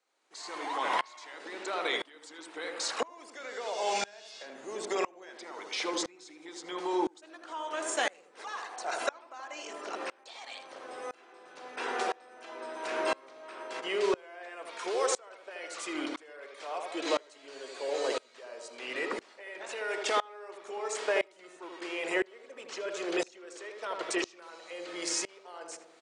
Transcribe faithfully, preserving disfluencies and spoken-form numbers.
Semifinals. Champion Donnie gives his picks. Who's gonna go home next and who's gonna win? Derek shows Niecy his new moves. And the caller say, but somebody is gonna get it. You, and of course our thanks to Derek Huff. Good luck to you, Nicole, like you guys needed. And Tara Conner, of course, thank you for being here. You're gonna be judging the Miss U S A competition on N B C on